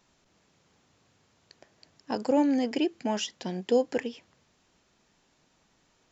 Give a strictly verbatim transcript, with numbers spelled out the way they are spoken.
огромный гриб может он добрый